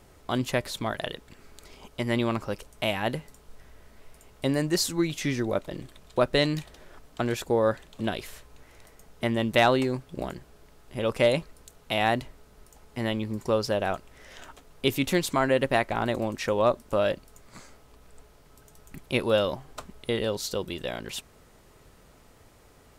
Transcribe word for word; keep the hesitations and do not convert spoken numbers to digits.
uncheck Smart Edit. And then you want to click Add. And then this is where you choose your weapon. Weapon underscore knife. And then value one. Hit OK, add, and then you can close that out. If you turn Smart Edit back on, it won't show up, but it will. It'll still be there under.